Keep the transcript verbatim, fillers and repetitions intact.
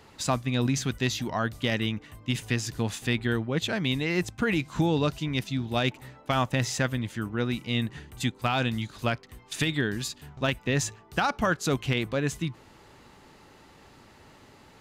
something. At least with this, you are getting the physical figure, which, I mean, it's pretty cool looking if you like Final Fantasy seven, if you're really into Cloud and you collect figures like this. That part's okay, but it's the